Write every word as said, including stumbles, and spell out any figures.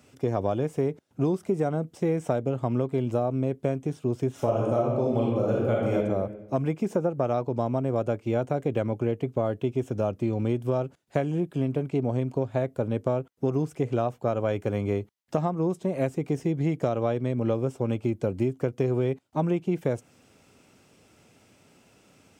के हवाले से रूस की जानिब से साइबर हमलों के इल्ज़ाम में पैंतीस रूसी सफारतकारों को मुल्क बदल कर दिया था। अमरीकी सदर बराक ओबामा ने वादा किया था कि डेमोक्रेटिक पार्टी की सदारती उम्मीदवार हिलरी क्लिंटन की मुहिम को हैक करने पर वो रूस के खिलाफ कार्रवाई करेंगे। तहम रूस ने ऐसी किसी भी कार्रवाई में मुलव्वस होने की तरदीद करते हुए अमरीकी फैसले